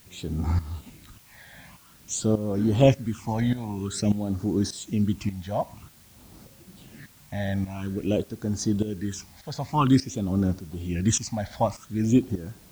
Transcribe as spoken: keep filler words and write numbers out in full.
So you have before you someone who is in between job, and I would like to consider this. First of all, this is an honor to be here. This is my fourth visit here.